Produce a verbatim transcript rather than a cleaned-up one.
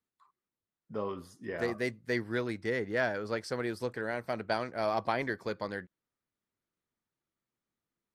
those. Yeah, they they they really did. Yeah, it was like somebody was looking around, found a bound uh, a binder clip on their